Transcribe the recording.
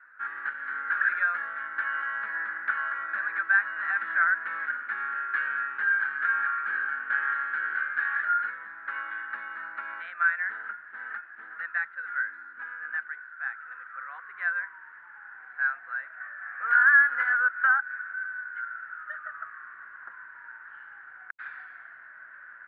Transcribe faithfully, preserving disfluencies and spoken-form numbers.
we go. Then we go back to the F sharp. A minor. Then back to the verse. Then that brings us back. And then we put it all together. It sounds like, well, I never thought.